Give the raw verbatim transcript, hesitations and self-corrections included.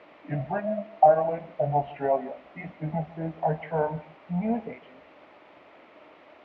In Britain, Ireland, and Australia, these businesses are termed newsagents.